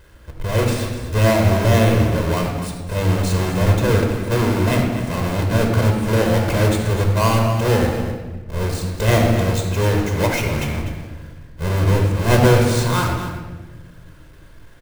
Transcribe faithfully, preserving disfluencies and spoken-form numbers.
Place there lay the once famous inventor, full length on an oaken floor close to the barred door, as dead as George Washington, and with never son.